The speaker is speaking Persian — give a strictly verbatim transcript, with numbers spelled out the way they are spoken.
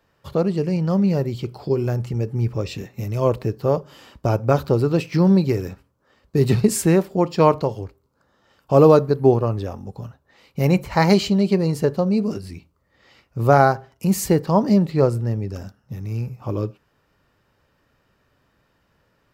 ساختار جلو اینا میاری که کلا تیمت میپاشه. یعنی آرتتا بدبخت تازه داشت جون میگرفت، به جای صفر خورد چهار تا خورد، حالا باید بیاد بحران جمع بکنه. یعنی تهش اینه که به این سه تا میبازی و این سه تا هم امتیاز نمیدن. یعنی حالا